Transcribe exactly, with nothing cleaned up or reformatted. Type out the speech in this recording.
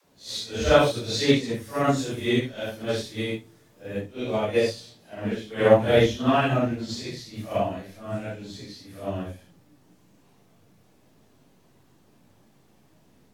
the shelves of the seats in front of you, uh, for most of you, uh, look like this. And we're on page nine hundred sixty-five. nine hundred sixty-five.